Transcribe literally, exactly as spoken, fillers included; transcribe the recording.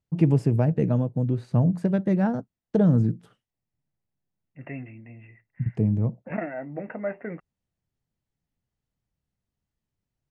Porque você vai pegar uma condução que você vai pegar trânsito, Entendi, entendi. entendeu? É bom que é mais tranquilo.